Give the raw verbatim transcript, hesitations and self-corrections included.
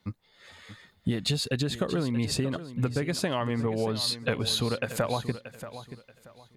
Yeah, it just it just got really messy. And the biggest thing I remember was it was sort of it felt like a